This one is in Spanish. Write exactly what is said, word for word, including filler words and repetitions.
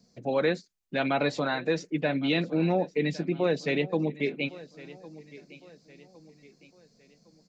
mejores, las más resonantes, y también uno en ese tipo de series como que